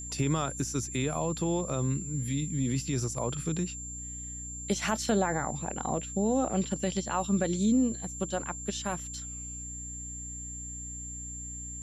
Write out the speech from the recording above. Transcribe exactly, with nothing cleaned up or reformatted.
Thema ist das E-Auto. Ähm, wie, wie wichtig ist das Auto für dich? Ich hatte lange auch ein Auto und tatsächlich auch in Berlin. Es wurde dann abgeschafft.